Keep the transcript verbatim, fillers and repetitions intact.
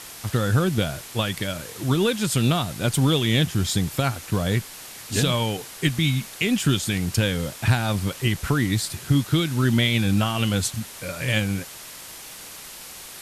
after I heard that. Like, uh, religious or not, that's a really interesting fact, right? Yeah. So it'd be interesting to have a priest who could remain anonymous uh, and